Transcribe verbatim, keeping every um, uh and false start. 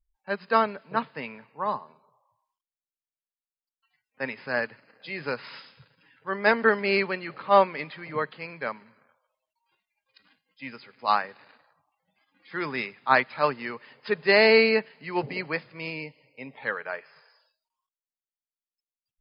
has done nothing wrong." Then he said, "Jesus, remember me when you come into your kingdom." Jesus replied, "Truly, I tell you, today you will be with me in paradise."